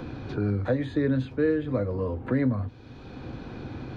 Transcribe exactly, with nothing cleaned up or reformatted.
to, how you see it in Spanish? Like a little prima.